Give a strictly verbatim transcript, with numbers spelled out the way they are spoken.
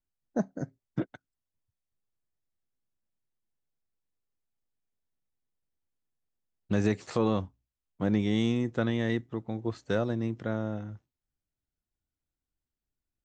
Mas é que tu falou. Mas ninguém tá nem aí pro concurso dela e nem pra.